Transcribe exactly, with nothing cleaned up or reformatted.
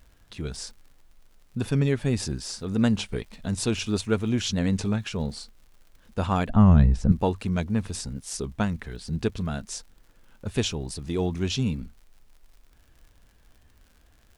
The familiar faces of the Menshevik and socialist revolutionary intellectuals, the hard eyes and bulky magnificence of bankers and diplomats, officials of the old regime.